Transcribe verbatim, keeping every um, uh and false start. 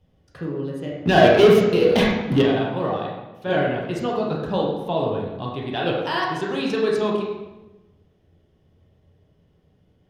Cool, is it? No, if it... Yeah, alright. Fair enough. It's not got the cult following, I'll give you that. Look, uh, there's a reason we're talking...